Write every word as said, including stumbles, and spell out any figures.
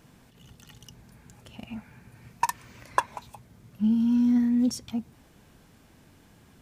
Okay. And I